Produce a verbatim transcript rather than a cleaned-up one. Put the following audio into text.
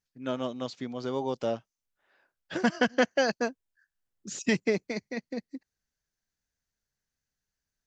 No, no, nos fuimos de Bogotá. Sí.